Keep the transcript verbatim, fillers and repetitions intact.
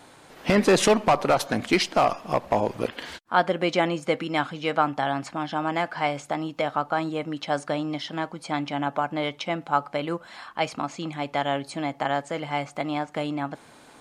Հենց այսօր պատրաստ ենք ճիշտ է ապահովել։ Ադրբեջանից դեպի Նախիջևան տարանցման ժամանակ Հայաստանի տեղական եւ միջազգային նշանակության ճանապարհները չեն փակվելու, այս մասին հայտարարություն է տարածել Հայաստանի ազգային